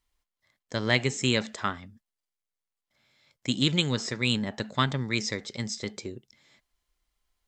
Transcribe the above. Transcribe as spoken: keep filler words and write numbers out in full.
The Legacy of Time. The evening was serene at the Quantum Research Institute.